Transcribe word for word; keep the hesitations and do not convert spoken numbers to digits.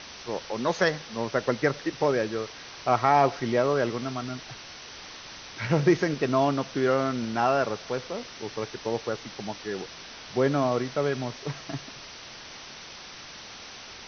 o, o no sé, no, o sea, cualquier tipo de ayuda, ajá, auxiliado de alguna manera. Pero dicen que no, no obtuvieron nada de respuestas, o sea, que todo fue así como que, bueno, ahorita vemos.